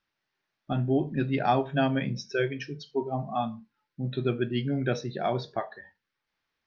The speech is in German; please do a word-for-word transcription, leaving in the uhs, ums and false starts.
Man bot mir die Aufnahme ins Zeugenschutzprogramm an, unter der Bedingung, dass ich auspacke.